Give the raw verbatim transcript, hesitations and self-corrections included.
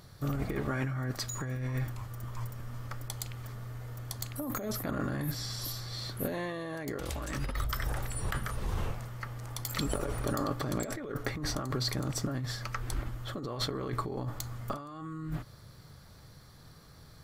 I want to get Reinhardt spray. Okay, that's kind of nice. Eh, I get rid of Lion. I thought I've been around playing. I got the other pink Sombra skin, that's nice. This one's also really cool. Um,